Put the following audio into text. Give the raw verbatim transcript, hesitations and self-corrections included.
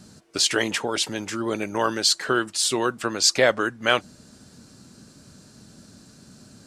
The strange horseman drew an enormous curved sword from a scabbard, mounted